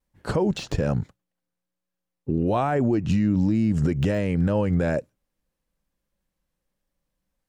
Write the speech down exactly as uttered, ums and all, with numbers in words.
coached him, why would you leave the game knowing that